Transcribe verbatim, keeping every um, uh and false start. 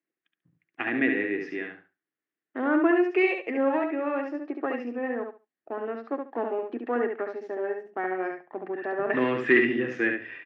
AMD decía. Ah, bueno, es que luego yo ese tipo de cifra lo conozco como un tipo de procesadores para computadoras. No, sí, ya sé.